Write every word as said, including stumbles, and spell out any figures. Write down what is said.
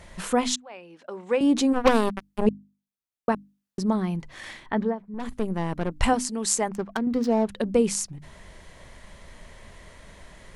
A fresh wave, a raging wave, swept his mind, and left nothing there but a personal sense of undeserved abasement.